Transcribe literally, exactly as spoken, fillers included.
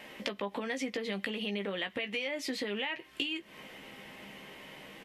topó con una situación que le generó la pérdida de su celular y